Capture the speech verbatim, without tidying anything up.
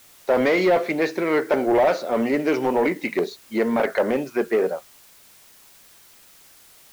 També hi ha finestres rectangulars amb llindes monolítiques i emmarcaments de pedra.